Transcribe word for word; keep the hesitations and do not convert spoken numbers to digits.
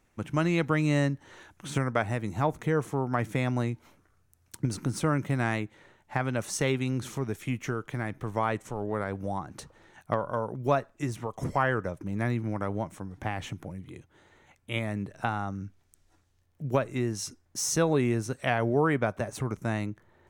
much money I bring in. I'm concerned about having health care for my family. I'm concerned, can I have enough savings for the future? Can I provide for what I want or, or what is required of me? Not even what I want from a passion point of view. And um, what is silly is I worry about that sort of thing.